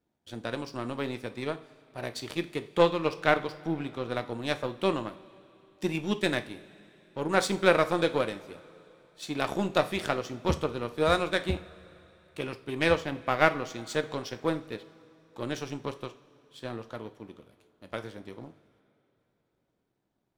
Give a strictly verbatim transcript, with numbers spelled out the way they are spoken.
Presentaremos una nueva iniciativa para exigir que todos los cargos públicos de la comunidad autónoma tributen aquí, por una simple razón de coherencia. Si la Junta fija los impuestos de los ciudadanos de aquí, que los primeros en pagarlos sin ser consecuentes con esos impuestos sean los cargos públicos de aquí. Me parece sentido común.